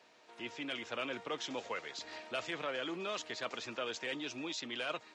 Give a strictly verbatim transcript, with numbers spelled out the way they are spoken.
y finalizarán el próximo jueves. La cifra de alumnos que se ha presentado este año es muy similar